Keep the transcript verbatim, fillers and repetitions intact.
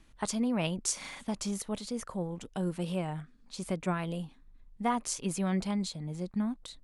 At any rate, that is what it is called over here, she said dryly. That is your intention, is it not?